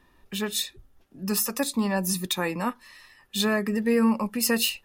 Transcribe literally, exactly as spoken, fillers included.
rzecz dostatecznie nadzwyczajna, że gdyby ją opisać